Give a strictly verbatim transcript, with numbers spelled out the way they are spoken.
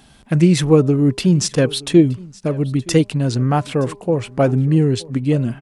And these were the routine steps too, that would be taken as a matter of course by the merest beginner.